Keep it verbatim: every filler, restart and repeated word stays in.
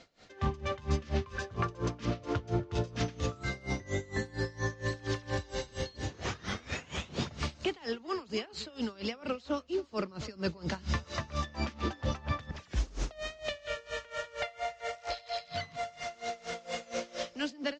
¿Qué tal? Buenos días, soy Noelia Barroso, información de Cuenca. Nos interesa